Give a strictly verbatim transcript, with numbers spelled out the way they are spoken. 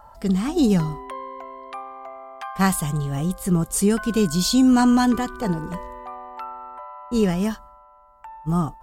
くないよ。母さんにはいつも強気で自信満々だったのに。いいわよ。もう